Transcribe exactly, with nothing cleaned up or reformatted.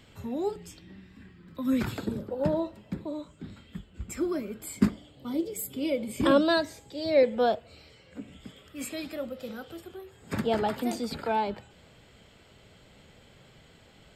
Hold over here. Oh, oh, do it. Why are you scared? I'm not scared, but... You scared you're gonna wake it up or something? Yeah, like and subscribe.